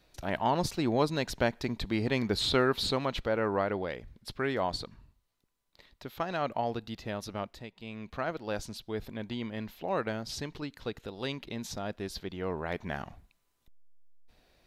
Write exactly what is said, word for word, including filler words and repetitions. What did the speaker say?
I honestly wasn't expecting to be hitting the serve so much better right away. It's pretty awesome. To find out all the details about taking private lessons with Nadim in Florida, simply click the link inside this video right now.